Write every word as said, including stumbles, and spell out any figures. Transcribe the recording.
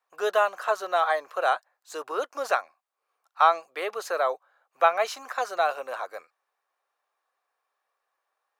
गोदान खाजोना आयेनफोरा जोबोद मोजां। आं बे बोसोराव बाङाइसिन खाजोना होनो हागोन।